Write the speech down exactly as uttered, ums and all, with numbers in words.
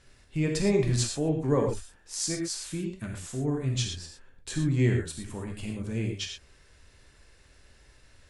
He attained his full growth, six feet and four inches, two years before he came of age.